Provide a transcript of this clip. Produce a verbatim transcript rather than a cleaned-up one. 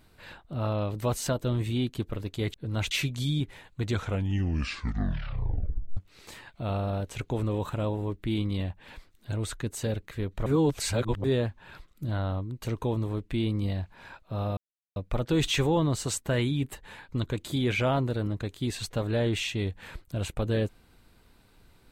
в двадцатом веке, про такие наши очаги, где хранилось церковного хорового пения Русской Церкви, провел шагове церковного пения, про то, из чего оно состоит, на какие жанры, на какие составляющие распадает.